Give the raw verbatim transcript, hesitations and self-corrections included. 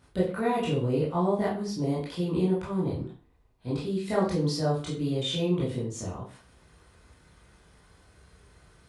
But gradually all that was meant came in upon him, and he felt himself to be ashamed of himself.